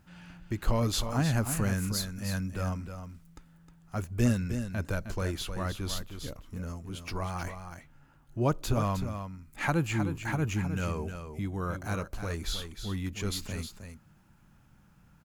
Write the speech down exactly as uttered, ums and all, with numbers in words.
because I have friends, and um, I've been at that place where I just, you know, was dry. What? Um, how did you? How did you know you were at a place where you just think,